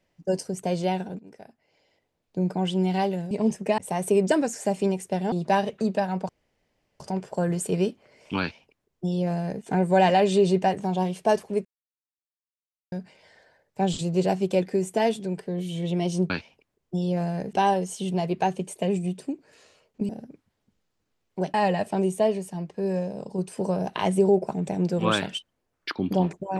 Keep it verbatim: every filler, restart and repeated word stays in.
d'autres stagiaires, donc heu, donc en général, heu, en tout cas, c'est assez bien parce que ça fait une expérience hyper hyper important pour, heu, le C V Ouais. et heu, enfin voilà, là j'ai j'ai pas enfin j'arrive pas à trouver heu, enfin j'ai déjà fait quelques stages donc heu, je j'imagine Ouais. et heu, pas si je n'avais pas fait de stage du tout, mais heu, ouais, à la fin des stages, c'est un peu, heu, retour, heu, à zéro quoi en termes de Ouais, recherche je comprends. d'emploi.